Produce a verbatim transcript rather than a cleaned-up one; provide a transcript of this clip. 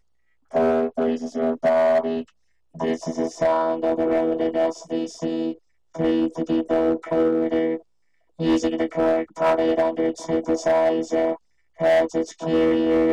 Third place is robotic. This is the sound of the relative S D C. Please to devote coder. Using the correct target under its synthesizer, has its carrier